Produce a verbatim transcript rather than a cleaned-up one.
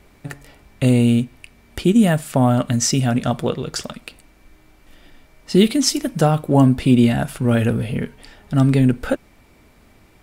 a P D F file and see how the upload looks like. So you can see the doc one P D F right over here, and I'm going to put